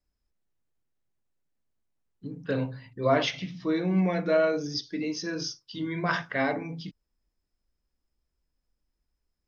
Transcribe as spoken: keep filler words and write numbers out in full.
Então, eu acho que foi uma das experiências que me marcaram, que